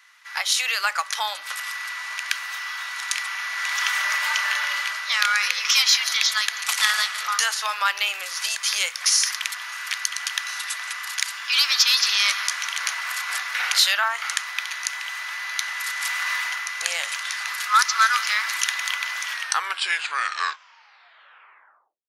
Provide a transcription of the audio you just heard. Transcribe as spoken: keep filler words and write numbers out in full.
I shoot it like a poem. Yeah, right. You can't shoot this like that like a poem. That's why my name is D T X. You didn't even change it yet. Should I? Yeah. I don't care. I'm gonna change my. Uh